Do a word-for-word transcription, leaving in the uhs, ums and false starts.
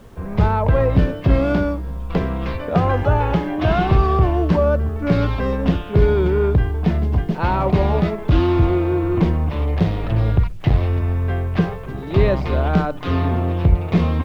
my way through, 'cause I know what truth is true. I won't do, yes I do.